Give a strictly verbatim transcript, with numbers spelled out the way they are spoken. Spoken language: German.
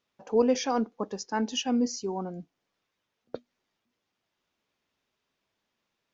katholischer und protestantischer Missionen.